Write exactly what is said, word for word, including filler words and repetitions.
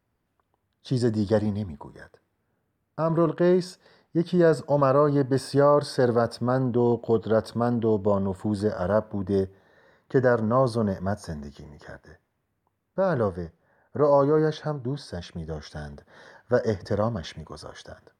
چیز دیگری نمیگوید. امرالقیس یکی از امرای بسیار ثروتمند و قدرتمند و با نفوذ عرب بوده که در ناز و نعمت زندگی میکرده. به علاوه رعایایش هم دوستش می‌داشتند و احترامش می‌گذاشتند.